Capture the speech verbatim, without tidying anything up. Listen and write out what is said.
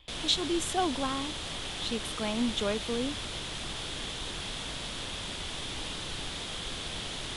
I shall be so glad, she exclaimed joyfully.